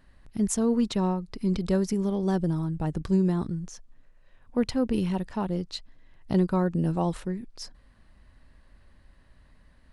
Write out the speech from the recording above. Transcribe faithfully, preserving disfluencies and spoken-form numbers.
And so we jogged into dozy little Lebanon by the Blue Mountains, where Toby had a cottage and a garden of all fruits.